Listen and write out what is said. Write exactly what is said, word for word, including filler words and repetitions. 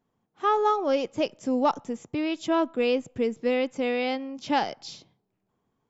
how long will it take to walk to Spiritual Grace Presbyterian Church